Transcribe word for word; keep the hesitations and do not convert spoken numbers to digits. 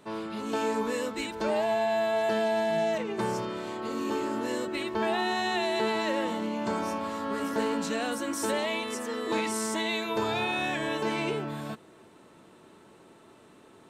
and you will be praised, and you will be praised. With angels and saints we sing.